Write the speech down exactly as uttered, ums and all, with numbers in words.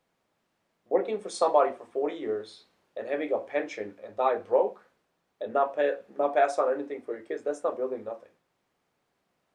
working for somebody for forty years and having a pension and die broke and not pay, not pass on anything for your kids, that's not building nothing.